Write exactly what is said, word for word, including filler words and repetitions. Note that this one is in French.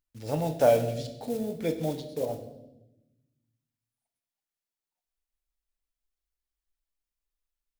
Vraiment, tu as une vie complètement différente.